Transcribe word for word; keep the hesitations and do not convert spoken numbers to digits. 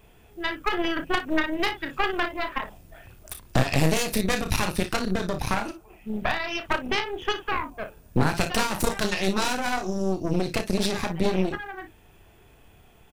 نكون طلبنا الناس الكل ما دخل. هذا في باب بحر، في قلب باب بحر؟ باهي قدام شو سنتر. معناتها طلع فوق العمارة ومن الكتر يجي حد يرمي.